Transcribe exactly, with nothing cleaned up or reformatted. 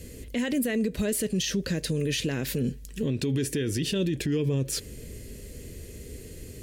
Er hat in seinem gepolsterten Schuhkarton geschlafen. Und du bist dir sicher, die Tür war zu?